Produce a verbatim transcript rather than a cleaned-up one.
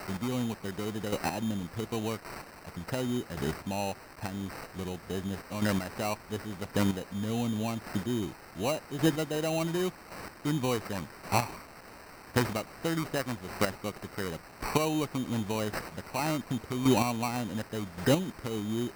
in dealing with their day-to-day admin and paperwork. I can tell you, as a small, tiny, little business owner myself, this is the thing that no one wants to do. What is it that they don't want to do? Invoicing. Ah. It takes about thirty seconds with FreshBooks to create a pro-looking invoice. The client can pay you online, and if they don't pay you,